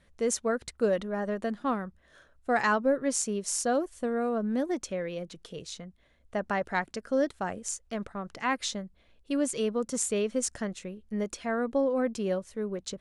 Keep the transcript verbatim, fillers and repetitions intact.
This worked good rather than harm, for Albert received so thorough a military education that by practical advice and prompt action he was able to save his country in the terrible ordeal through which it